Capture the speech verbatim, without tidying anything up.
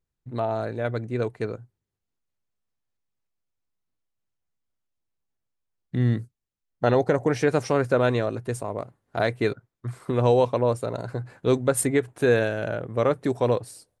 مع لعبة جديدة وكده. امم انا ممكن اكون اشتريتها في شهر تمانية ولا تسعة بقى حاجة كده. اللي هو خلاص انا دوك بس جبت آه، فاراتي وخلاص.